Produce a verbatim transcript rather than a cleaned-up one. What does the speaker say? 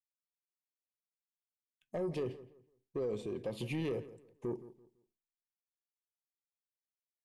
Ah, ok. Ouais, c'est particulier. Faut-